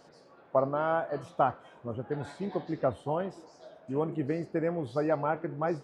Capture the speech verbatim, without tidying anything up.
Paraná é destaque. Nós já temos cinco aplicações e o ano que vem teremos aí a marca de mais